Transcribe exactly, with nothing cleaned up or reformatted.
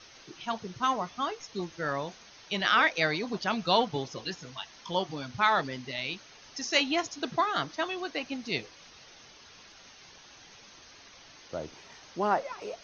help empower high school girls in our area, which I'm global, so this is like Global Empowerment Day, to say yes to the prom. Tell me what they can do. Right. Well, I,